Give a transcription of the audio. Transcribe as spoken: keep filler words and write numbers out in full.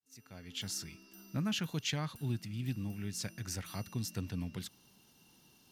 Цікаві часи. На наших очах у Литві відновлюється екзархат Константинопольського.